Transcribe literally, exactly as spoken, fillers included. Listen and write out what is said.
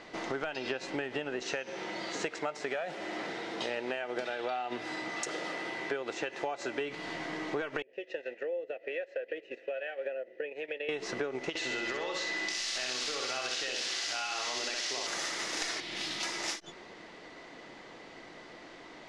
We've only just moved into this shed six months ago, and now we're going to um, build the shed twice as big. We're going to bring kitchens and drawers up here, so Beachy's flat out. We're going to bring him in here to building kitchens and drawers, and we'll build another shed um, on the next block.